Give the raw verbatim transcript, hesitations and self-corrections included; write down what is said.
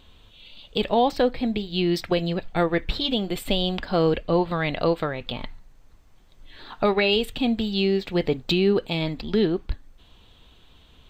It also can be used when you are repeating the same code over and over again. Arrays can be used with a do-end loop,